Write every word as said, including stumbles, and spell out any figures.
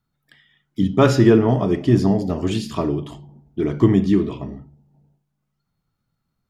Il passe également avec aisance d'un registre à l'autre, de la comédie au drame.